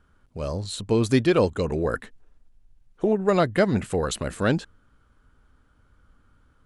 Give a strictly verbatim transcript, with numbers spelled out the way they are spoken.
Well, suppose they did all go to work. Who would run our government for us, my friend?